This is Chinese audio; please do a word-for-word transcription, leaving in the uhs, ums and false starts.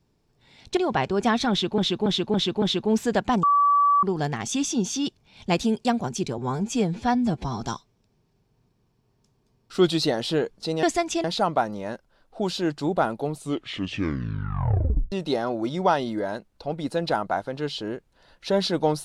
这六百多家上市公司公司公司公司公司的半年录了哪些信息？来听央广记者王建帆的报道。数据显示，今年三千上半年，沪市主板公司实现七点五一万亿元，同比增长百分之十；深市公司